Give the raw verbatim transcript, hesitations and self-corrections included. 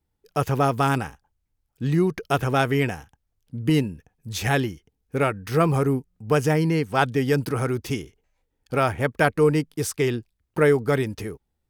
अथवा वाना, ल्युट अथवा वीणा, बिन, झ्याली र ड्रमहरू बजाइने वाद्ययन्त्रहरू थिए र हेप्टाटोनिक स्केल प्रयोग गरिन्थ्यो।